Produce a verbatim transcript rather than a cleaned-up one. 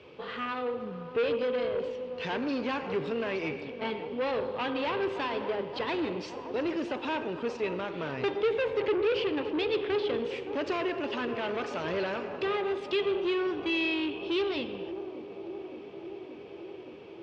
How big it is. แถมมียักษ์อยู่ข้างในอีก And whoa, on the other side there are giants. และนี่คือสภาพของคริสเตียนมากมาย But this is the condition of many Christians. พระเจ้าได้ประทานการรักษาให้แล้ว God has given you the healing.